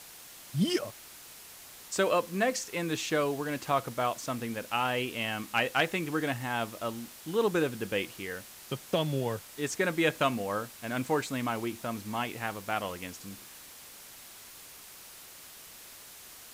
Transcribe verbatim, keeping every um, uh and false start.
Yeah. So up next in the show, we're going to talk about something that I am... I, I think we're going to have a little bit of a debate here. The thumb war. It's going to be a thumb war, and unfortunately my weak thumbs might have a battle against them.